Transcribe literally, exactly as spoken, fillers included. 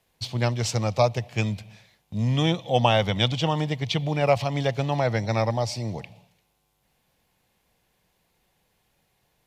spuneam de sănătate când nu o mai avem. Ne aducem aminte că ce bună era familia când nu o mai avem, când am rămas singuri.